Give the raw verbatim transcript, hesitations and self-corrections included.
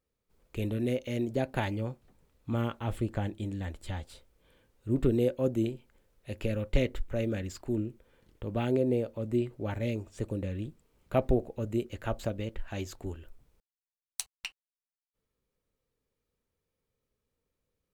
kendo ne en jakanyo ma African Inland Church. Ruto ne odhi e Kerotet Primary School to bang'e ne odhi Wareng Secondary kapok odhi e Kapsabet High School.